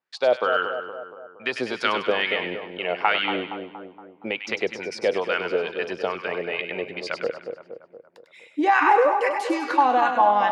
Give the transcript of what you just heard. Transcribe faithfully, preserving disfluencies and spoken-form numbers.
step, or this is its own thing, and you know how you make tickets and schedule them is, a, is its own thing, and they and they can be separate. Yeah, I don't get too caught up on